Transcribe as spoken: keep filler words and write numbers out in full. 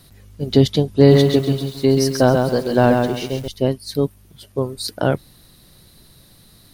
Interesting plates, diminutive cups, and large Asian-style soup spoons are present.